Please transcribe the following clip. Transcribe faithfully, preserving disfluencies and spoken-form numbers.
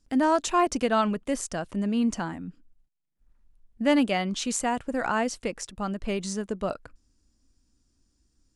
and I'll try to get on with this stuff in the meantime." Then again she sat with her eyes fixed upon the pages of the book.